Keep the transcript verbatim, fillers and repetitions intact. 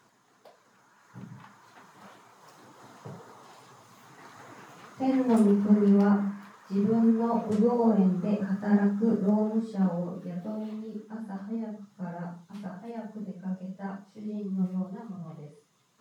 天の御国は自分の葡萄園で働く労務者を雇いに朝早くから朝早く出かけた主人のようなものです。